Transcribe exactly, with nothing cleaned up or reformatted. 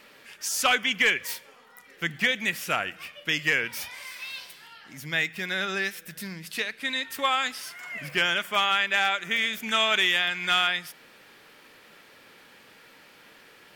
So be good. For goodness sake, be good. He's making a list, he's checking it twice. He's going to find out who's naughty and nice.